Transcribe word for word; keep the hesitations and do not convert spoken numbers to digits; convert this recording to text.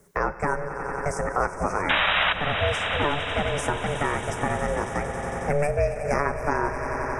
Outcome isn't far behind, but at least, you know, getting something back is better than nothing. And maybe you have, uh,